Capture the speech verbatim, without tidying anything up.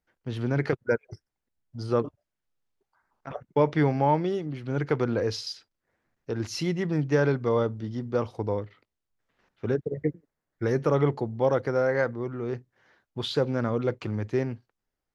مش بنركب الا اس. بالظبط. بابي ومامي مش بنركب الا اس. السي دي بنديها للبواب بيجيب بيها الخضار. فلقيت راجل لقيت راجل كبارة كده راجع بيقول له ايه، بص يا ابني انا اقول لك كلمتين،